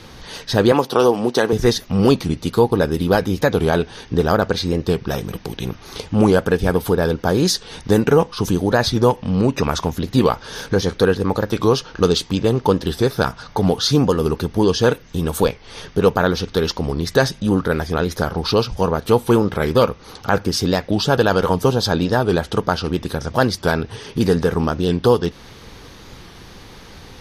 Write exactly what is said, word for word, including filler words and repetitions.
se había mostrado muchas veces muy crítico con la deriva dictatorial del ahora presidente Vladimir Putin. Muy apreciado fuera del país, dentro su figura ha sido mucho más conflictiva. Los sectores democráticos lo despiden con tristeza, como símbolo de lo que pudo ser y no fue. Pero para los sectores comunistas y ultranacionalistas rusos, Gorbachov fue un traidor, al que se le acusa de la vergonzosa salida de las tropas soviéticas de Afganistán y del derrumbamiento de